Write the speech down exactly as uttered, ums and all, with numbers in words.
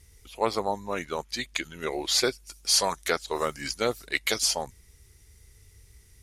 Trois amendements identiques numéros sept cent quatre-vingt-dix-neuf et quatre cent